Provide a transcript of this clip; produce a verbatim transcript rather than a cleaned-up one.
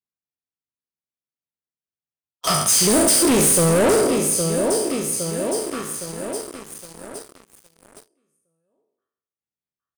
아, 지하철이 있어요? 있어요? 있어요? 있어요?